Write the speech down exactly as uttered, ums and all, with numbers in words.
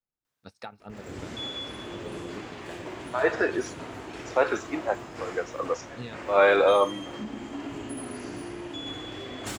Was ganz anderes ist. Zweite ist, die zweite ist inhaltlich mal ganz anders. Ja. Weil, ähm,